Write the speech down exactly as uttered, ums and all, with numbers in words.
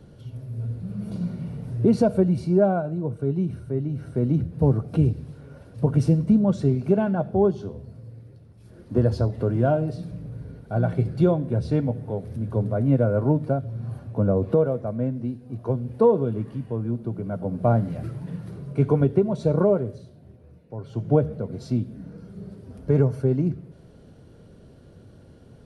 Esa felicidad, digo feliz, feliz, feliz, ¿por qué? Porque sentimos el gran apoyo de las autoridades a la gestión que hacemos con mi compañera de ruta, con la doctora Otamendi y con todo el equipo de U T U que me acompaña. Que cometemos errores, por supuesto que sí, pero feliz